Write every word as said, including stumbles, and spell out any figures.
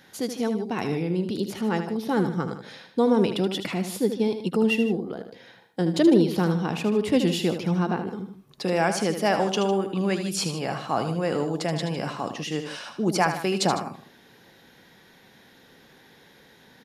四千五百元人民币一餐来估算的话呢 Noma 每周只开四天，一共是五轮。嗯，这么一算的话，收入确实是有天花板的。对，而且在欧洲，因为疫情也好，因为俄乌战争也好，就是物价飞涨。